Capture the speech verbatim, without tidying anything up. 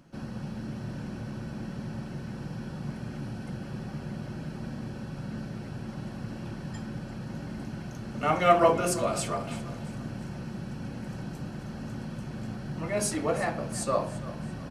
Now I'm going to rub this glass rod. We're going to see what happens. So.